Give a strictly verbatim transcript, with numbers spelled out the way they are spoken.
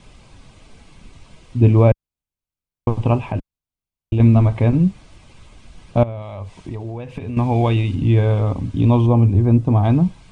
دلوقتي الفترة الحالية كلمنا مكان آه، ووافق إن هو ي- ي- ينظم الإيفنت معانا.